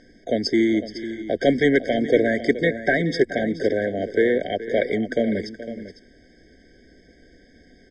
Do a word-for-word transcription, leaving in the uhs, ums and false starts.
कौन सी कंपनी में काम कर रहे हैं, कितने टाइम से काम कर रहे हैं वहाँ पे, आपका इनकम